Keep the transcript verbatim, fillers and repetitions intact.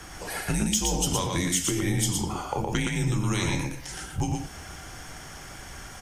And he talks about the experience of, of being in the ring.